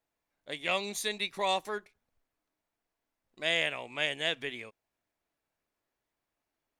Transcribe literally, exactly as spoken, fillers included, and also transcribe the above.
A young Cindy Crawford. Man, oh man, that video.